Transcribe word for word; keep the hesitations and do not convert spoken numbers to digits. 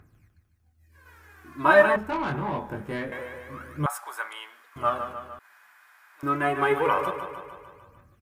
Ma in realtà no, perché... Ma scusami, ma non hai mai volato?